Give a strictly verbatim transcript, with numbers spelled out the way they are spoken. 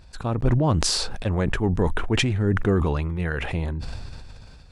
Scott up at once and went to a brook which he heard gurgling near at hand.